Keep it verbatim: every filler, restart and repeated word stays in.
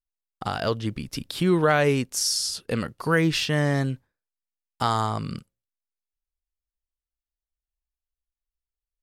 uh, L G B T Q rights, immigration, um,